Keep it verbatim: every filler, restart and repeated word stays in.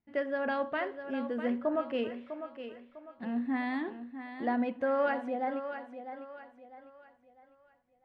¿Te has sobrado pan? Y entonces como que, ajá, la meto hacia la licuadora